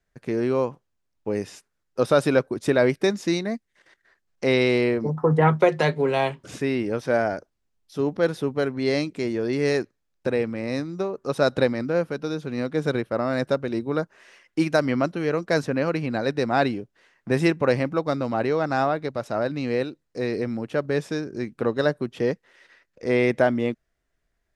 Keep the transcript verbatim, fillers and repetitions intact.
Es que yo digo, pues, o sea, si, lo escu- si la viste en cine, eh, Se escucha espectacular. sí, o sea, súper, súper bien, que yo dije, tremendo, o sea, tremendos efectos de sonido que se rifaron en esta película y también mantuvieron canciones originales de Mario. Es decir, por ejemplo, cuando Mario ganaba, que pasaba el nivel, eh, en muchas veces, eh, creo que la escuché, eh, también.